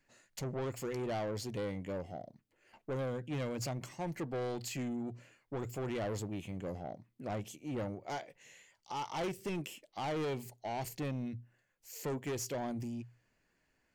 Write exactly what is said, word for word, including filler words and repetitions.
to work for eight hours a day and go home. Where, you know, it's uncomfortable to work forty hours a week and go home. Like, you know, I, I think I have often focused on the